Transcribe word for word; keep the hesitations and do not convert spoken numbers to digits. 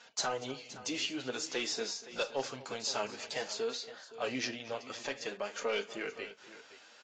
Tiny, diffuse metastases that often coincide with cancers are usually not affected by cryotherapy.